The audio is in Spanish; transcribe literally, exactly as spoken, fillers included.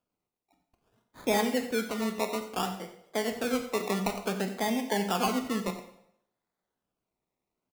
Se han descrito muy pocos casos, tales solo por contacto cercano con caballos sin boca.